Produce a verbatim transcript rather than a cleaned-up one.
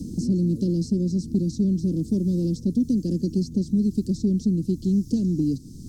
S'ha limitat les seves aspiracions de reforma de l'Estatut, encara que aquestes modificacions signifiquin canvis.